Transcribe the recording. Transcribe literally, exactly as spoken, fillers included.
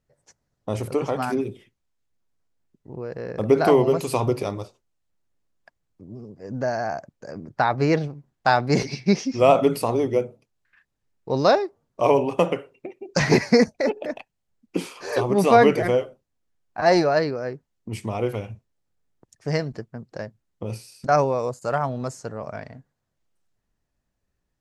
انا شفت له حاجات تسمع عنه كتير. و... لا بنته هو بنته ممثل. صاحبتي عامه. ده تعبير تعبير لا بنته صاحبتي بجد. والله. اه والله. صاحبتي صاحبتي مفاجأة. فاهم. ايوه ايوه ايوه. مش معرفه يعني. فهمت فهمت ايوه. بس. لا هو هو الصراحة ممثل رائع يعني.